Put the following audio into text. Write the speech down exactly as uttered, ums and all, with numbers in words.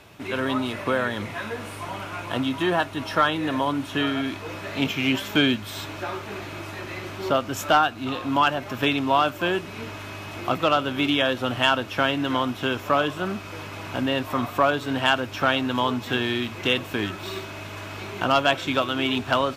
that are in the aquarium. And you do have to train them on to introduce foods. So at the start you might have to feed him live food. I've got other videos on how to train them onto frozen, and then from frozen how to train them onto dead foods. And I've actually got them eating pellets